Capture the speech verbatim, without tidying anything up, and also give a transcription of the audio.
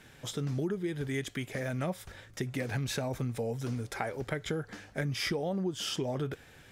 Austin motivated H B K enough to get himself involved in the title picture, and Shawn was slotted